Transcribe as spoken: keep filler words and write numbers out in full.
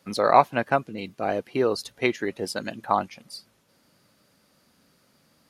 are often accompanied by appeals to patriotism and conscience.